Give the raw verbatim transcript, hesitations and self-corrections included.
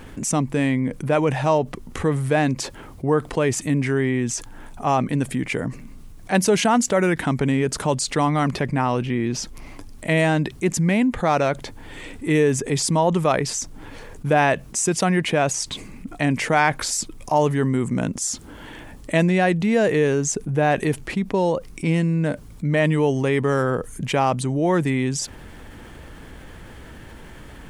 something that would help prevent workplace injuries um, in the future. And so Sean started a company. It's called Strong Arm Technologies. And its main product is a small device that sits on your chest and tracks all of your movements. And the idea is that if people in manual labor jobs wore these,